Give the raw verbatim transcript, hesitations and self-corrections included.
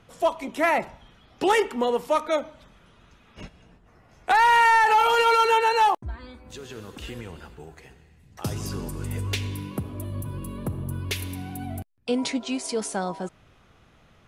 Fucking cat. Blink, motherfucker. Hey, no, no, no, no, no, no. JoJo no Kimyō na Bouken. Ice over him. Introduce yourself as